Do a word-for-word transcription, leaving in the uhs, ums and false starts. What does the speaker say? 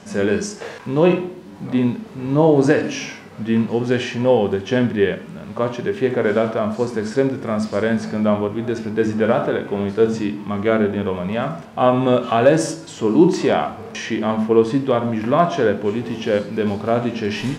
Înțeles. Noi din nouăzeci, din optzeci și nouă decembrie încoace, de fiecare dată am fost extrem de transparenți când am vorbit despre dezideratele comunității maghiare din România. Am ales soluția și am folosit doar mijloacele politice democratice și